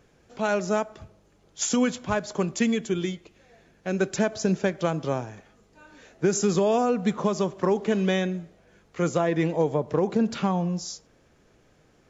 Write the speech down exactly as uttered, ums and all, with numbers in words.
Piles up, sewage pipes continue to leak, and the taps in fact run dry. This is all because of broken men presiding over broken towns